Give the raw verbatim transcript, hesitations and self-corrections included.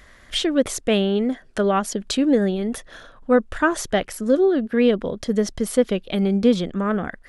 With Spain, the loss of two millions, were prospects little agreeable to this pacific and indigent monarch.